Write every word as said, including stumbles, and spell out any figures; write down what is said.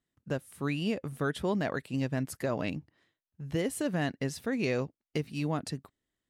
the free virtual networking events going. This event is for you if you want to